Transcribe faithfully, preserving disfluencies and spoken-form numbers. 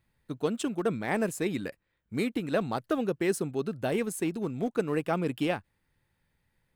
கொஞ்சம் கூட மேனர்ஸே இல்ல. மீட்டிங்ல மத்தவங்க பேசும்போது தயவு செய்து உன் மூக்க நுழைக்காம இருக்கியா?